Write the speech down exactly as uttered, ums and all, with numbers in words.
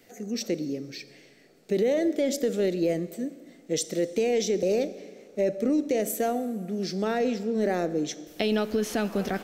que gostaríamos. Perante esta variante, a estratégia é a proteção dos mais vulneráveis. A inoculação contra a